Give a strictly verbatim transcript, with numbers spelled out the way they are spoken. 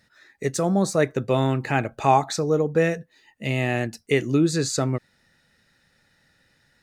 it's almost like the bone kind of pocks a little bit and it loses some